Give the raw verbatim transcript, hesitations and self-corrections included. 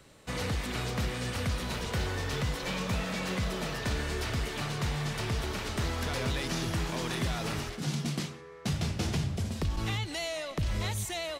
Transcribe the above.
É meu, é seu,